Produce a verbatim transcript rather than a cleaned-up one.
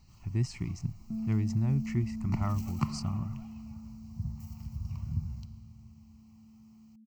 For this reason, there is no truth comparable to sorrow.